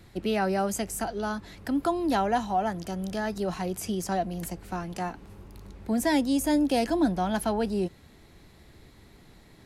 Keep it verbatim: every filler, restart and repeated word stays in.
未必有休息室啦。咁工友呢，可能更加要喺廁所入面食飯㗎。本身係醫生嘅公民黨立法會議員